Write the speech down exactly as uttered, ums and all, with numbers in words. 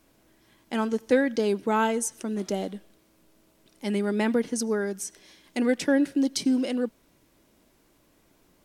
and on the third day rise from the dead." And they remembered his words and returned from the tomb and reported